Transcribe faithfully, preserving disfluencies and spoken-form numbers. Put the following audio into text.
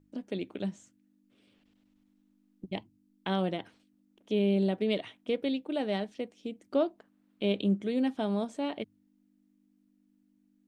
Las películas. Ya. Ahora, que la primera, ¿qué película de Alfred Hitchcock eh, incluye una famosa